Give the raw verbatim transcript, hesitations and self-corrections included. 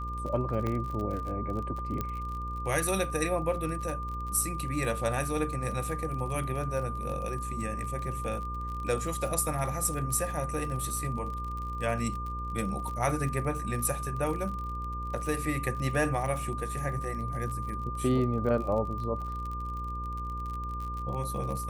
سؤال غريب واجاباته كتير. وعايز اقول لك تقريبا برضو ان انت سن كبيره، فانا عايز اقول لك ان انا فاكر الموضوع الجبال ده، انا قريت فيه يعني فاكر. فلو شفت اصلا على حسب المساحه هتلاقي ان مش الصين برضو يعني، بمك- عدد الجبال لمساحه الدوله هتلاقي فيه كانت نيبال معرفش، وكانت في حاجه تاني وحاجات زي كده مش في فاكر. نيبال، اه بالظبط. هو سؤال اصلا